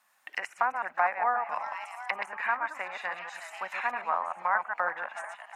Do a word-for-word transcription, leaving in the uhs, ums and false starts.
is sponsored by Oracle and is a conversation with Honeywell of Mark Burgess.